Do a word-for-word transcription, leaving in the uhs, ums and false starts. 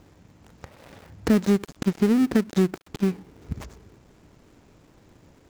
Таджикский фильм, таджикский.